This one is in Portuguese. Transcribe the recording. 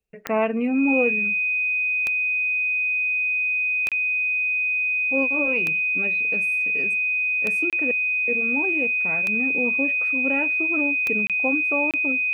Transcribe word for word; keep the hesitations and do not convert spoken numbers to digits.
A carne e o molho. Pois, mas ass- assim que der o molho e a carne, o arroz que sobrar, sobrou, que eu não como só o arroz.